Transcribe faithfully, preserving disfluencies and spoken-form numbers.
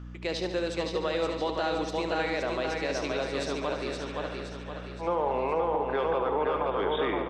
Que a xente de Soutomaior vota a Agustín Reguera máis que as siglas do seu partido? Non, non, que ata agora non foi así.